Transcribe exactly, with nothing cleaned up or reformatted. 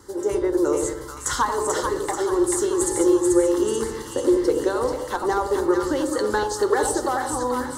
Dated and those tiles I think everyone sees in U A E that need to go have now been replaced and match the rest of our home.